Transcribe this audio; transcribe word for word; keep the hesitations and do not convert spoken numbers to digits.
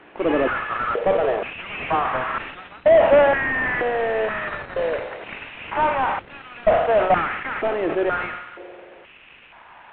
Ese...